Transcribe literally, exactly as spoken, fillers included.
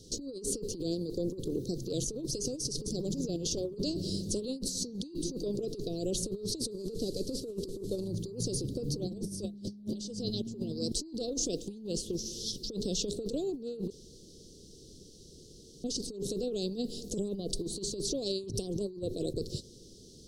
თუ ესეთი რაიმე კონკრეტული ფაქტი არსებობს, ეს არის სისხლის სამართლის დანაშაული და ძალიან ცუდი თუ კონკრეტიკა არ არსებობს და ზოგადად აკეთებს პოლიტიკური კონიუნქტურის, ასე ვთქვათ, რაღაც შესანარჩუნებლად. თუ დავუშვათ ვინმე ჩვენთან შეხვედრა, მე მაშინ ვხედავ რაიმე დრამატულს, ისეც რომ აი არ დავილაპარაკოთ.